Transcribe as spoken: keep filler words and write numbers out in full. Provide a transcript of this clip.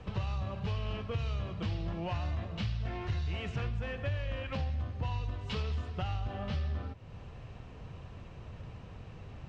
Babă de drua, i să-ți de nu pot să stau.